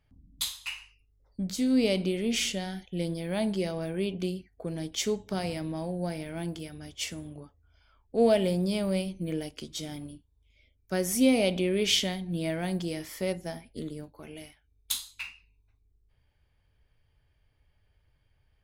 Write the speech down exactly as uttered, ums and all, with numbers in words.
Juu ya dirisha lenye rangi ya waridi kuna chupa ya maua ya rangi ya machungwa. Ua lenyewe ni la kijani. Pazia ya dirisha ni ya rangi ya fedha iliyokolea.